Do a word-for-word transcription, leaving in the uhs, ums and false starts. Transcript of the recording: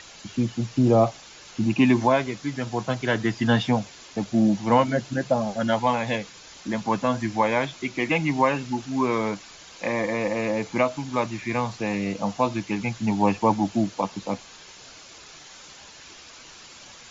sur ce prix-là. Je dis que le voyage est plus important que la destination. C'est pour vraiment mettre, mettre en, en avant eh, l'importance du voyage. Et quelqu'un qui voyage beaucoup euh, eh, eh, eh, fera toute la différence eh, en face de quelqu'un qui ne voyage pas beaucoup. Parce que ça